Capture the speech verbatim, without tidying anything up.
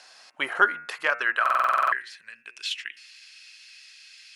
We hurried together down the stairs and into the street.